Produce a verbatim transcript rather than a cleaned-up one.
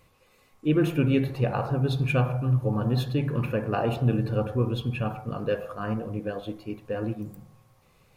Ebel studierte Theaterwissenschaften, Romanistik und Vergleichende Literaturwissenschaften an der Freien Universität Berlin.